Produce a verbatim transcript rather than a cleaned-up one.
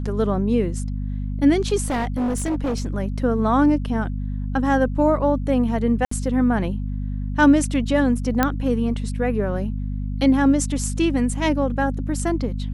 looked a little amused, and then she sat and listened patiently to a long account of how the poor old thing had invested her money, how Mister Jones did not pay the interest regularly, and how Mister Stevens haggled about the percentage.